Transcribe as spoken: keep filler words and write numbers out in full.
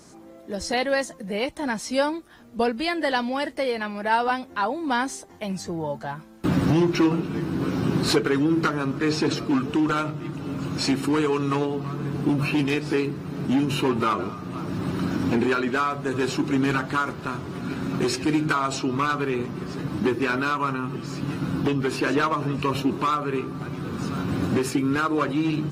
Los héroes de esta nación volvían de la muerte y enamoraban aún más en su boca. Muchos se preguntan ante esa escultura si fue o no un jinete y un soldado. En realidad, desde su primera carta, escrita a su madre desde Anábana, donde se hallaba junto a su padre, designado allí